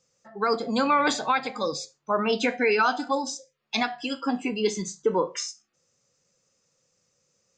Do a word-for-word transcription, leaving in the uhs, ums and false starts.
wrote numerous articles for major periodicals and a few contributions to books.